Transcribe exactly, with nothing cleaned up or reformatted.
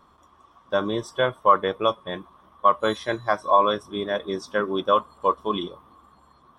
The Minister for Development Cooperation has always been a minister without portfolio.